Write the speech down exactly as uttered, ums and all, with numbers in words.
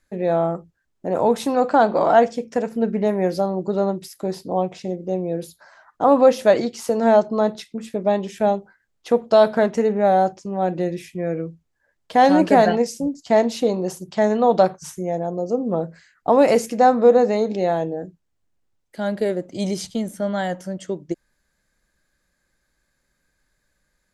ya. Hani o şimdi o kanka o erkek tarafını bilemiyoruz. Ama Guda'nın psikolojisini o an kişinin bilemiyoruz. Ama boş ver. İyi ki senin hayatından çıkmış ve bence şu an çok daha kaliteli bir hayatın var diye düşünüyorum. Kendi Kanka ben kendisin, kendi şeyindesin. Kendine odaklısın yani anladın mı? Ama eskiden böyle değildi yani. kanka evet ilişki insanın hayatını çok